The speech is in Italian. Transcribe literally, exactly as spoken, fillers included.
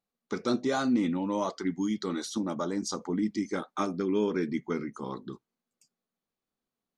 Per tanti anni non ho attribuito nessuna valenza politica al dolore di quel ricordo.